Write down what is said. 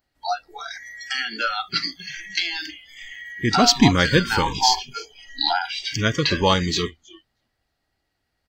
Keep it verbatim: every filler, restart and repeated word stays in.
by the way. And, uh, and it must uh, be my headphones. And I thought the volume was okay.